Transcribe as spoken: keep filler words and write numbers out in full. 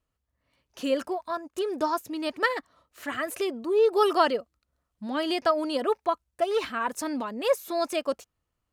खेलको अन्तिम दस मिनेटमा फ्रान्सले दुई गोल गऱ्यो। मैले त उनीहरू पक्कै हार्छन् भन्ने सोचेको थिएँ।